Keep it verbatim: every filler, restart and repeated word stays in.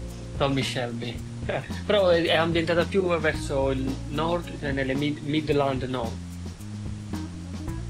Tommy Shelby. Però è ambientata più verso il nord, nelle Mid- Midland Nord.